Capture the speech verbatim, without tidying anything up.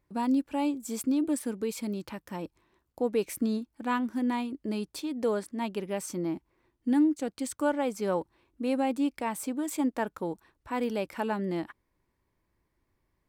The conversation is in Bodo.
जिबानिफ्राय जिस्नि बोसोर बैसोनि थाखाय क'भेक्सनि रां होनाय नैथि द'ज नागिरगासिनो, नों छट्टिसगड़ रायजोआव बेबायदि गासिबो सेन्टारखौ फारिलाइ खालामनो हागोन नामा?